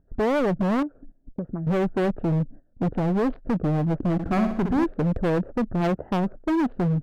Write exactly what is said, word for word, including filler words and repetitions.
Spare of half was my whole fortune, which I wished to give as my contribution towards the Bright House furnishing.